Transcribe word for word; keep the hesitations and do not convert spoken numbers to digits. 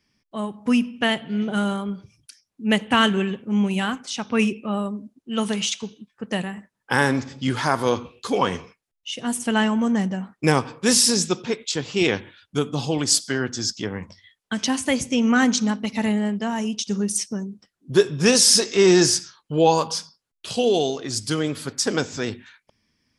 uh, pui pe uh, metalul înmuiat și apoi uh, lovești cu putere. And you have a coin. Și astfel ai o monedă. Now, this is the picture here that the Holy Spirit is giving. Aceasta este imaginea pe care ne dă aici Duhul Sfânt. This is what Paul is doing for Timothy